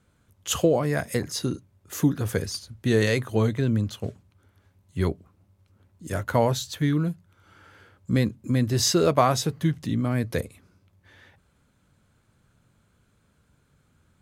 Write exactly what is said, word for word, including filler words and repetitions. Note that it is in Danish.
Tror jeg altid fuldt og fast? Bliver jeg ikke rykket min tro? Jo. Jeg kan også tvivle, men, men det sidder bare så dybt i mig i dag.